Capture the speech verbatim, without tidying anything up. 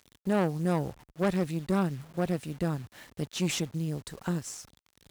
No, no, what have you done? What have you done, that you should kneel to us?